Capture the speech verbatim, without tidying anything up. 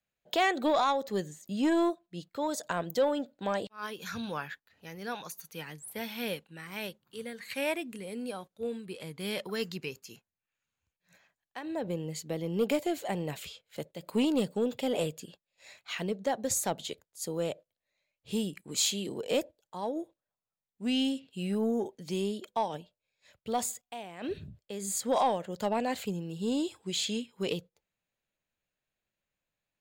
can't go out with you because I'm doing my my homework. يعني لم أستطيع الذهاب معاك إلى الخارج لأني أقوم بأداء واجباتي. أما بالنسبة للنيجاتيف النفي فالتكوين يكون كالآتي. هنبدأ بالسبجكت سواء he وشي وإت أو we you they I plus am is و are، وطبعا عارفين إن he وشي وإت.